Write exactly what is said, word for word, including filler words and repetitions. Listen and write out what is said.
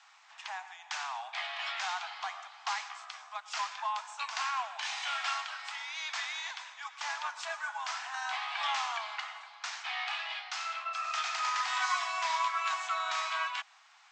Heavy now, you gotta fight the fight, but short walk somehow. Turn on the T V, you can watch everyone have fun.